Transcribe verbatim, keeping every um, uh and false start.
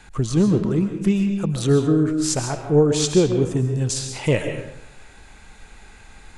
Presumably, the observer sat or stood within this head.